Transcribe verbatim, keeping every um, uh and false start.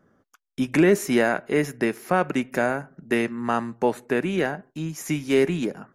Iglesia es de fábrica de mampostería y sillería.